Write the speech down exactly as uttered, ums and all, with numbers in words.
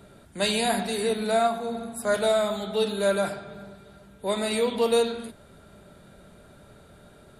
من يهده الله فلا مضل له ومن يضلل